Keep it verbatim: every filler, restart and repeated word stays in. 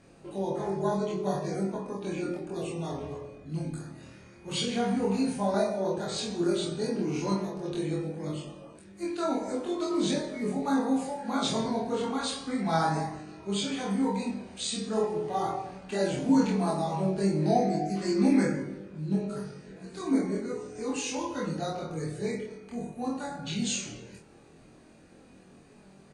colocar um guarda de quarteirão para proteger a população na rua. Nunca. Você já viu alguém falar em colocar segurança dentro dos ônibus para proteger a população? Então, eu estou dando exemplo e vou mais, vou mais falar uma coisa mais primária. Você já viu alguém se preocupar que as ruas de Manaus não têm nome e nem número? Nunca. Então, meu amigo, eu, eu sou candidato a prefeito por conta disso.